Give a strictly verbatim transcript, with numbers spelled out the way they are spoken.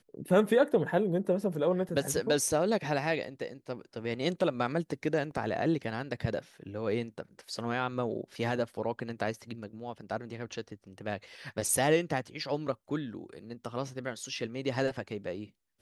فاهم؟ في اكتر من حل ان انت مثلا في الاول ان انت بس تحذفه. بس هقول لك على حاجه. انت انت طب يعني انت لما عملت كده انت على الاقل كان عندك هدف، اللي هو ايه، انت انت في ثانويه عامه وفي هدف وراك ان انت عايز تجيب مجموعه، فانت عارف ان دي حاجه بتشتت انتباهك. بس هل انت هتعيش عمرك كله ان انت خلاص هتبعد عن السوشيال ميديا؟ هدفك هيبقى ايه؟